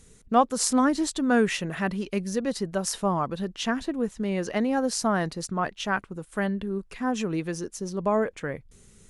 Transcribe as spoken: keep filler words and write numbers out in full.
Not the slightest emotion had he exhibited thus far, but had chatted with me as any other scientist might chat with a friend who casually visits his laboratory.